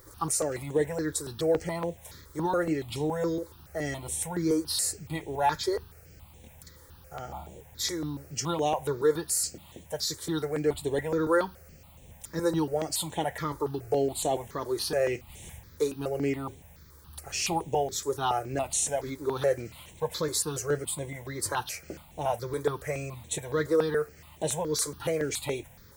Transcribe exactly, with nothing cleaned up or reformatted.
I'm sorry, the regulator to the door panel. You are going to need a drill and a three eighths bit ratchet uh, to drill out the rivets that secure the window to the regulator rail. And then you'll want some kind of comparable bolts. I would probably say eight millimeter short bolts with uh, nuts, so that way you can go ahead and replace those rivets whenever you reattach uh, the window pane to the regulator, as well as some painter's tape